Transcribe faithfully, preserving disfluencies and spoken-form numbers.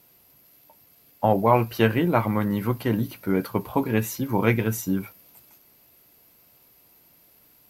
En warlpiri, l'harmonie vocalique peut être progressive ou régressive.